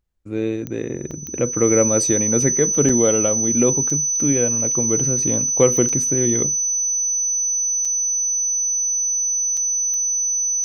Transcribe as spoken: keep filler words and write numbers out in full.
de, de, de la programación y no sé qué, pero igual era muy loco que tuvieran una conversación. ¿Cuál fue el que usted vio?